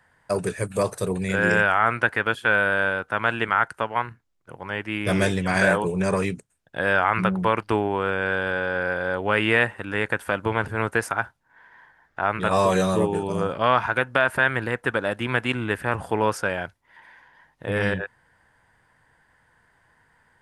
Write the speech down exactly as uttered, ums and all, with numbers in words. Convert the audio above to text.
او بتحب اكتر اغنيه آه، ليه؟ عندك يا باشا تملي معاك طبعا. الأغنية دي تملي جامدة معاك أوي. اغنيه رهيبه. آه، عندك مم. برضو آه، وياه اللي هي كانت في ألبوم ألفين وتسعة. عندك اه يا نهار ابيض برضو اه. اه حاجات بقى، فاهم، اللي هي بتبقى القديمة دي اللي فيها الخلاصة يعني. مم. آه،